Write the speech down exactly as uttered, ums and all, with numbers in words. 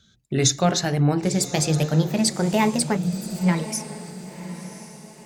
L'escorça de moltes espècies de coníferes conté altes quantitats de fenòlics.